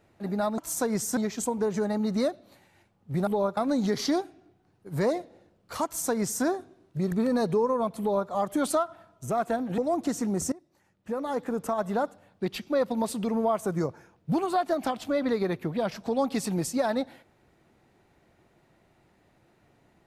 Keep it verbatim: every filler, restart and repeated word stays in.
Yani binanın sayısı, yaşı son derece önemli diye. Binanın yaşı ve kat sayısı birbirine doğru orantılı olarak artıyorsa zaten kolon kesilmesi, plana aykırı tadilat ve çıkma yapılması durumu varsa diyor. Bunu zaten tartışmaya bile gerek yok. Yani şu kolon kesilmesi, yani